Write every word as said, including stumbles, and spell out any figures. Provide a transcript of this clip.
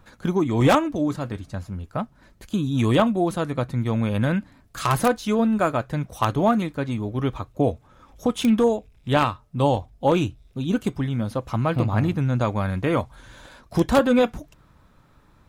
그리고 요양보호사들 있지 않습니까? 특히 이 요양보호사들 같은 경우에는 가사 지원과 같은 과도한 일까지 요구를 받고 호칭도 야, 너, 어이 이렇게 불리면서 반말도 음. 많이 듣는다고 하는데요. 구타 등의 폭